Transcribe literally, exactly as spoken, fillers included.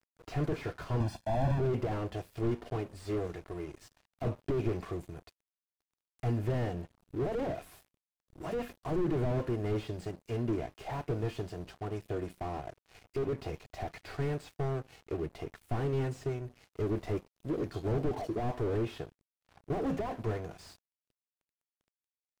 the temperature comes all the way down to three point zero degrees, a big improvement. And then, what if? What if other developing nations in India cap emissions in twenty thirty-five? It would take tech transfer, it would take financing, it would take really global cooperation. What would that bring us?